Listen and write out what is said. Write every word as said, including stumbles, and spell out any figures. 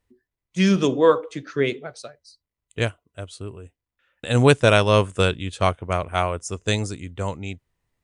do the work to create websites. Yeah, absolutely. And with that, I love that you talk about how it's the things that you don't need